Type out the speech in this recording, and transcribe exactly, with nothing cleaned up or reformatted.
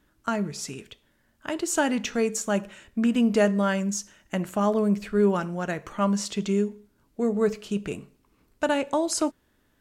I received. I decided traits like meeting deadlines and following through on what I promised to do were worth keeping. But I also